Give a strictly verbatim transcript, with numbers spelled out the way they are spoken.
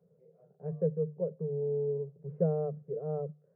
ask yourself squat to push up sit up